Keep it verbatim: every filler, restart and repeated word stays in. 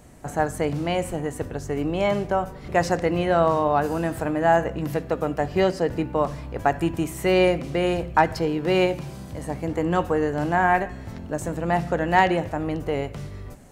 Pasar seis meses de ese procedimiento, que haya tenido alguna enfermedad infectocontagiosa de tipo hepatitis C, B, H I V, esa gente no puede donar. Las enfermedades coronarias también te,